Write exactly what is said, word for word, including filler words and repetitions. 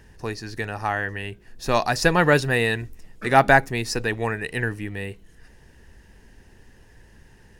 place is going to hire me. So I sent my resume in. They got back to me, said they wanted to interview me.